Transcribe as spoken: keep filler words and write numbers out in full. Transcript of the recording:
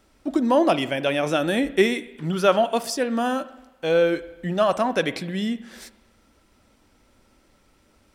beaucoup de monde dans les vingt dernières années et nous avons officiellement euh, une entente avec lui